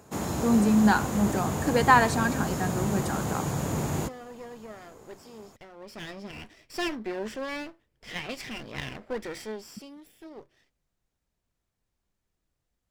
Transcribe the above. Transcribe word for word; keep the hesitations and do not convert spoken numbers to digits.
东京的那种特别大的商场一般都会找到。有有有，我记呃，我想一想，像比如说台场呀，或者是新宿。